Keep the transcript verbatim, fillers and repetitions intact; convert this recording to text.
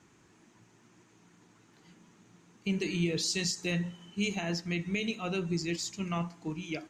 In the years since then he has made many other visits to North Korea.